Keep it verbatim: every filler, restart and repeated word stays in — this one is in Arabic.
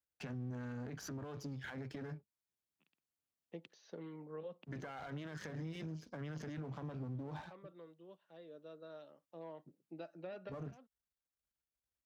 كان اكس مراتي حاجه كده، اكس مراتي بتاع امينه خليل امينه خليل ومحمد ممدوح محمد ممدوح ايوه ده ده اه ده ده ده